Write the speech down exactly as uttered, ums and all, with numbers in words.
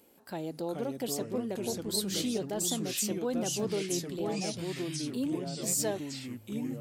kaj je dobro, ker se bolj lepo posušijo, da se med seboj ne bodo lepljene. In z